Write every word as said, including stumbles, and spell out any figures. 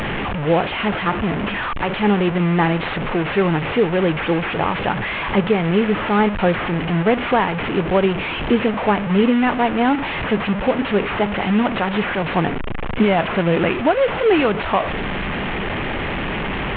what has happened? I cannot even manage to pull through and I feel really exhausted after. Again, these are signposts and, and red flags that your body isn't quite needing that right now, so it's important to accept it and not judge yourself on it. Yeah, absolutely. What are some of your top